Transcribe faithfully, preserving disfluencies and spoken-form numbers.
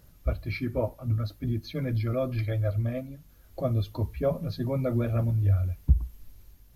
Partecipò ad una spedizione geologica in Armenia quando scoppiò la seconda guerra mondiale.